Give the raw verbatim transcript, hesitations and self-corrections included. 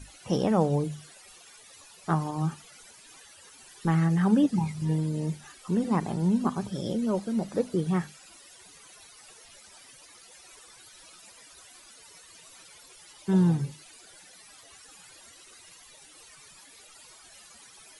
Thẻ rồi. Ờ. Mà không biết là không biết là bạn muốn bỏ thẻ vô cái mục đích gì ha? Ừm.